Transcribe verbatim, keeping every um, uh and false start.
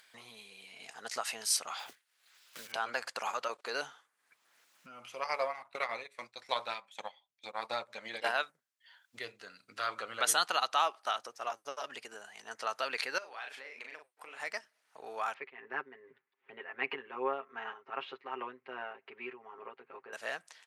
يعني هنطلع فين الصراحة؟ انت يعني عندك اقتراحات او كده؟ يعني بصراحة لو أنا هقترح عليك فأنت تطلع دهب. بصراحة بصراحة دهب جميلة جدا دهب. جدا. دهب جميلة بس جدا. انا طلعتها طلعت- طلعتها قبل كده، يعني انا طلعتها قبل كده وعارف ليه جميله وكل حاجه. وعلى فكره يعني دهب من من الاماكن اللي هو ما تعرفش تطلع لو انت كبير ومع مراتك او كده، فاهم؟